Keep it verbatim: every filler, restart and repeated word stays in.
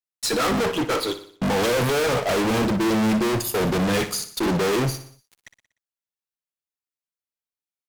סידרנו את האפליקציות. Moreover, I won't be needed for the next two days.